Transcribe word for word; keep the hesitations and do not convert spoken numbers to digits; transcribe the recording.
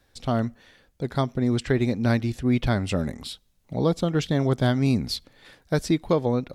This time, the company was trading at ninety-three times earnings. Well, let's understand what that means. That's the equivalent